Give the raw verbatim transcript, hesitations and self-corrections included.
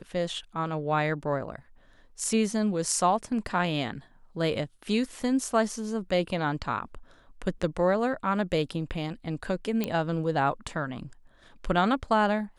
fish on a wire broiler. Season with salt and cayenne. Lay a few thin slices of bacon on top. Put the broiler on a baking pan and cook in the oven without turning. Put on a platter,